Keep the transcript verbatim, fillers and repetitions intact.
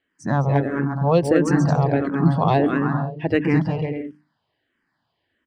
Ja, weil er im Callcenter gearbeitet und vor allem hat er Geld